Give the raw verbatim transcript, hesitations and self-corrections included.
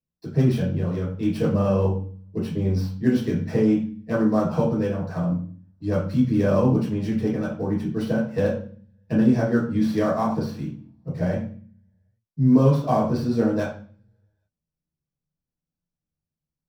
to patient. You know, you have H M O, which means you're just getting paid every month hoping they don't come. You have P P O, which means you're taking that forty-two percent hit. And then you have your U C R office fee, okay? Most offices are in that